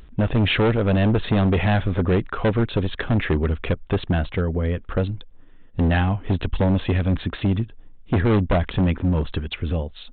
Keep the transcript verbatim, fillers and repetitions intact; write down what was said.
Nothing short of an embassy on behalf of the great coverts of his country would have kept this master away at present, and now, his diplomacy having succeeded, he hurried back to make the most of its results.